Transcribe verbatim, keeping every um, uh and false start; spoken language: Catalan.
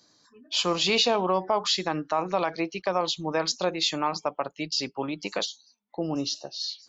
Sorgix a Europa occidental de la crítica dels models tradicionals de partits i polítiques comunistes.